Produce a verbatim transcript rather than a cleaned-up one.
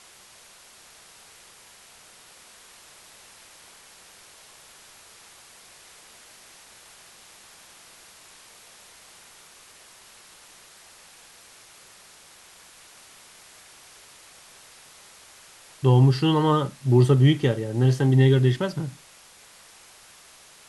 Doğmuşsun ama Bursa büyük yer yani. Neresinden bineye göre değişmez mi?